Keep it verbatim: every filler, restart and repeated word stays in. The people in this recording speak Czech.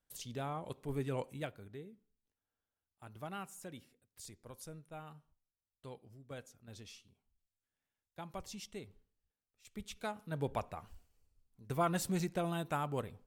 střídá, odpovědělo jak kdy a dvanáct celá tři procenta to vůbec neřeší. Kam patříš ty? Špička nebo pata? Dva nesmiřitelné tábory.